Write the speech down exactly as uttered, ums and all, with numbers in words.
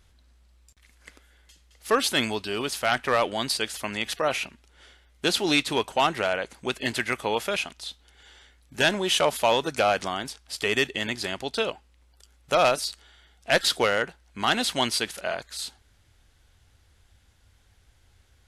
First thing we'll do is factor out one sixth from the expression. This will lead to a quadratic with integer coefficients. Then we shall follow the guidelines stated in example two. Thus, x squared minus one sixth x